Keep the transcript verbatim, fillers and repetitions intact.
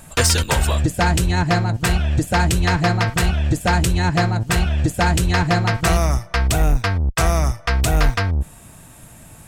essa é nova. De sarrinha ela vem, de sarrinha ela vem, de sarrinha ela vem, de sarrinha ela vem. Ah, ah, ah, ah.